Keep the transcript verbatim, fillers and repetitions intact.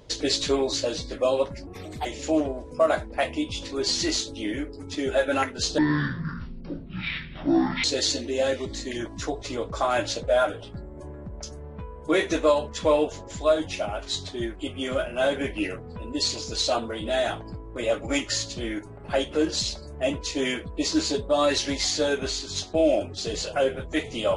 BizTools has developed a full product package to assist you to have an understanding of this process and be able to talk to your clients about it. We've developed twelve flowcharts to give you an overview, and this is the summary now. We have links to papers and to business advisory services forms. There's over fifty of them.